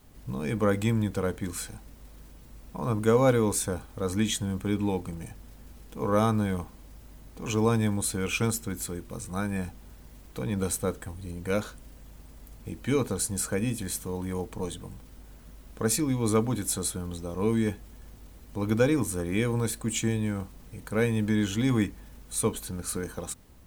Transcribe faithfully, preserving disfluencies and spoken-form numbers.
Но Ибрагим не торопился. Он отговаривался различными предлогами, то раною, то желанием усовершенствовать свои познания, то недостатком в деньгах. И Петр снисходительствовал его просьбам, просил его заботиться о своем здоровье, благодарил за ревность к учению и крайне бережливый в собственных своих рассказах.